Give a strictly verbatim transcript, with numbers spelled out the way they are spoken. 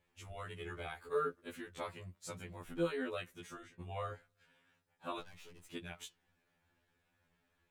war to get her back. Or if you're talking something more familiar, like the Trojan War, Helen actually gets kidnapped.